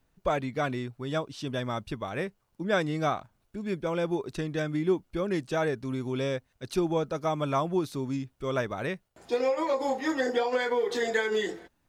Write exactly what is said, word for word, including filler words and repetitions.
ပါတီကနေဝင်ရောက်ရှင်ပြိုင်မှာဖြစ်ပါတယ်။ဦးမြငင်းကပြုပြင်ပြောင်းလဲဖို့အချိန်တန်ပြီလို့ပြောနေကြတဲ့သူတွေကိုလည်းအချို့ပေါ်တက္ကမလောင်းဖို့ဆိုပြီးပြောလိုက်ပါတယ်။ကျွန်တော်တို့အခုပြုပြင်ပြောင်းလဲဖို့အချိန်တန်ပြီ